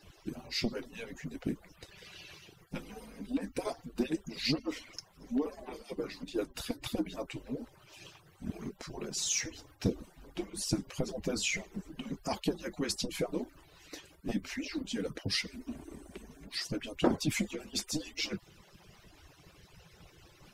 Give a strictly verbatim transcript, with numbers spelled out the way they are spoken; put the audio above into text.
Il y a un chevalier avec une épée. Euh, L'état des jeux. Voilà, ah bah, je vous dis à très très bientôt euh, pour la suite de cette présentation de Arcadia Quest Inferno. Et puis je vous dis à la prochaine. Je ferai bientôt un petit futuristique.